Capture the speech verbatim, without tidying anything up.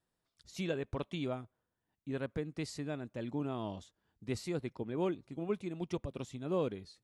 sí la deportiva, y de repente se dan ante algunos deseos de Conmebol, que Conmebol tiene muchos patrocinadores.